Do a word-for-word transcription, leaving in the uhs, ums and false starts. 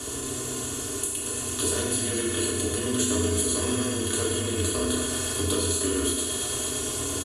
Das einzige wirkliche Problem bestand im Zusammenhang mit Kabinenfahrt, und das ist gelöst.